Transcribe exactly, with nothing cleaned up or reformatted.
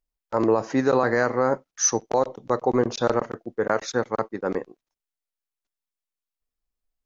Amb la fi de la guerra, Sopot va començar a recuperar-se ràpidament.